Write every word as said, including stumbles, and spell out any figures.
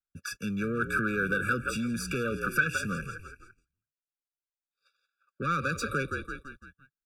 in your career that helped you scale professionally? Wow, that's a great